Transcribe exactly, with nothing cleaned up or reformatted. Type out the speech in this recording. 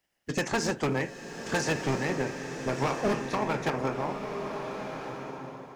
J'étais très étonné, très étonné de- d'avoir autant d'intervenants